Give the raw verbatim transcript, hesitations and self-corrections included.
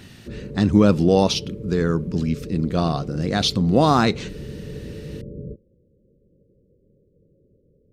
and who have lost their belief in God. And they ask them why.